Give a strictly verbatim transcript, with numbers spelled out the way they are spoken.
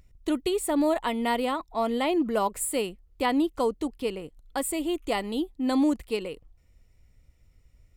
त्रुटी समोर आणणाऱ्या ऑनलाइन ब्लॉग्सचे त्यांनी कौतुक केले, असेही त्यांनी नमूद केले.